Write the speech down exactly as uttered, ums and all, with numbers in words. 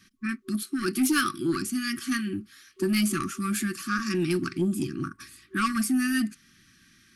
还不错，就像我现在看的那小说是它还没完结嘛，然后我现在在